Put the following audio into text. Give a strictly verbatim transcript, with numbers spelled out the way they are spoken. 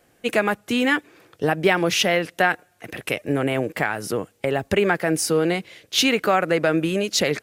Domenica mattina l'abbiamo scelta perché non è un caso, è la prima canzone, ci ricorda i bambini, c'è il